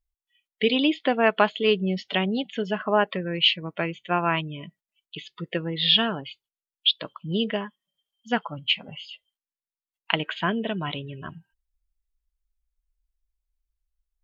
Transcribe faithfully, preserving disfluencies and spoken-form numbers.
Перелистывая последнюю страницу захватывающего повествования, испытываешь жалость, что книга закончилась. Александра Маринина.